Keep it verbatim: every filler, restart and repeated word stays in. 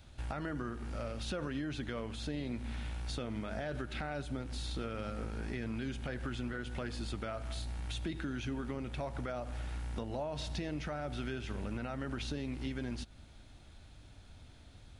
I remember uh, several years ago seeing some advertisements uh, in newspapers and various places about speakers who were going to talk about the lost ten tribes of Israel. And then I remember seeing even in